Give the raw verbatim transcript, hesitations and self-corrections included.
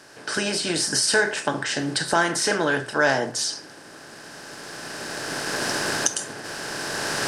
Please use the search function to find similar threads.